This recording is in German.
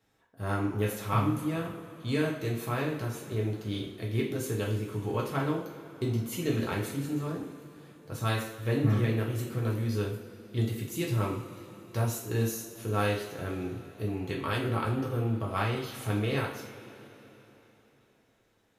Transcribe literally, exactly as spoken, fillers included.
Ähm, jetzt haben Mhm. wir hier den Fall, dass eben die Ergebnisse der Risikobeurteilung in die Ziele mit einfließen sollen. Das heißt, wenn wir Mhm. in der Risikoanalyse identifiziert haben, dass es vielleicht ähm, in dem einen oder anderen Bereich vermehrt